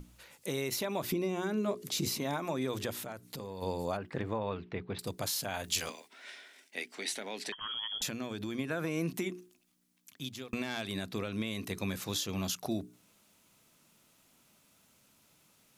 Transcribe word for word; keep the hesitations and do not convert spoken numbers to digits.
E siamo a fine anno, ci siamo, io ho già fatto altre volte questo passaggio e questa volta diciannove duemilaventi, i giornali naturalmente come fosse uno scoop